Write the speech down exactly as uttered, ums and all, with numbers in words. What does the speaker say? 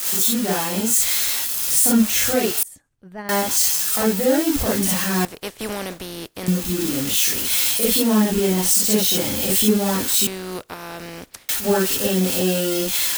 teach you guys some traits that are very important to have if you want to be in the beauty industry, if you want to be an esthetician, if you want to um, work in a